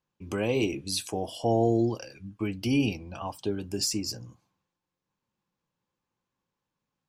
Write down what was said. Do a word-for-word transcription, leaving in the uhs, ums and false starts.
Braves for Hall Breeden after the season.